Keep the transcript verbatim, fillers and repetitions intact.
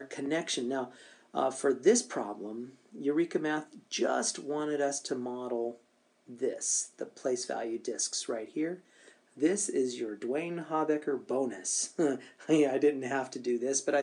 connection. Now, uh, for this problem, Eureka Math just wanted us to model this, the place value disks right here. This is your Dwayne Habecker bonus. I didn't have to do this, but I